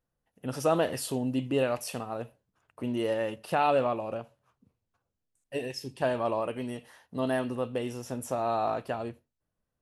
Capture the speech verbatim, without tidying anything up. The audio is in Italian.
Il nostro esame è su un D B relazionale, quindi è chiave-valore. È è su chiave-valore, quindi non è un database senza chiavi.